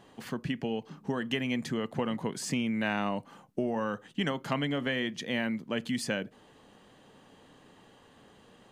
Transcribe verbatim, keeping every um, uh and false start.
for people who are getting into a quote unquote scene now, or, you know, coming of age. And like you said,